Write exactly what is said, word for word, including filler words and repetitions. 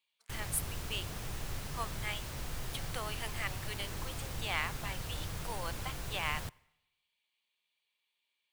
Times tiếng Việt. Hôm nay, chúng tôi hân hạnh gửi đến quý thính giả bài viết của tác giả